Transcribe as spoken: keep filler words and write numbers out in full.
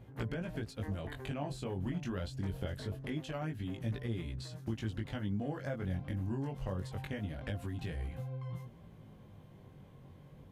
The benefits of milk can also redress the effects of H I V and AIDS, which is becoming more evident in rural parts of Kenya every day.